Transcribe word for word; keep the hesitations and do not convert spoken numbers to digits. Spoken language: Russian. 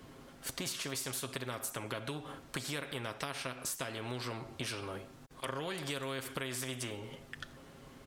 В тысяча восемьсот тринадцатом году Пьер и Наташа стали мужем и женой. Роль героев произведений.